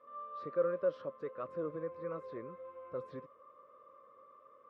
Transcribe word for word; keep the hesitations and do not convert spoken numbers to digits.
সে কারণে তার সবচেয়ে কাছের অভিনেত্রী নাসরিন তার স্মৃতি